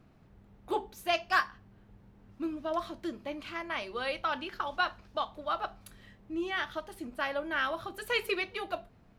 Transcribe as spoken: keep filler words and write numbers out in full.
กรุบเซ็กอะมึงรู้ป่ะว่าเขาตื่นเต้นแค่ไหนเว้ยตอนที่เขาแบบบอกกูว่าแบบเนี่ยเขาตัดสินใจแล้วนะว่าเขาจะใช้ชีวิตอยู่กับ